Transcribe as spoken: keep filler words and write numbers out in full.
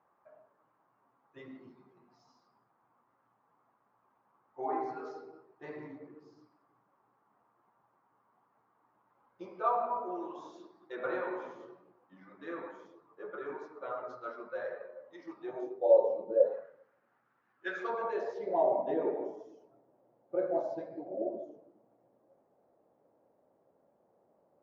terríveis. Coisas terríveis. Então, os hebreus e judeus, hebreus antes da Judéia e judeus pós-Judéia, eles obedeciam a um Deus preconceituoso.